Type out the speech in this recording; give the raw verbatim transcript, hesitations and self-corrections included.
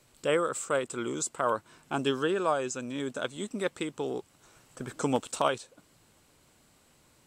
They were afraid to lose power, and they realised and knew that if you can get people to become uptight,